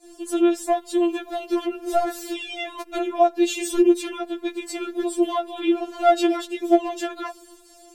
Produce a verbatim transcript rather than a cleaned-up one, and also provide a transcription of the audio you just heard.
Satisfacțiune pentru înțelesie, periode și soluționate petițiile consumatorilor în același timp vom încerca